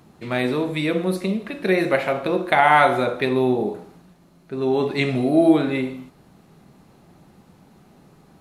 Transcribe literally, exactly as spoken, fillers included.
Mas eu ouvia música em M P três, baixava pelo Casa, pelo, pelo Emule.